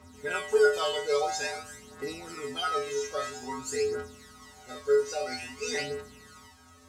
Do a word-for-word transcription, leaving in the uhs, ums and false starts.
Then our prayer time, like we always say, anyone who does not know Jesus Christ as Lord and Savior, our prayer of salvation, and